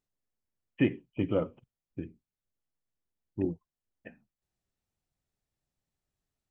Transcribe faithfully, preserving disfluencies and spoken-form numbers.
Sí, sí, claro. Sí. Uh,